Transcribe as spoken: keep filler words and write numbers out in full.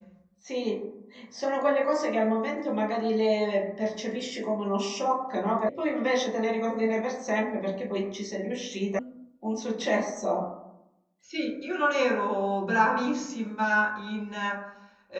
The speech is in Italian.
Sì, sono quelle cose che al momento magari le percepisci come uno shock, no? Per poi invece te le ricorderai per sempre perché poi ci sei riuscita. Un successo. Sì, io non ero bravissima in